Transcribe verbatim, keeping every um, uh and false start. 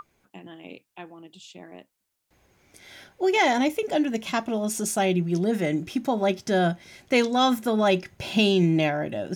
and I, I wanted to share it. Well, yeah, and I think under the capitalist society we live in, people like to, they love the like pain narratives.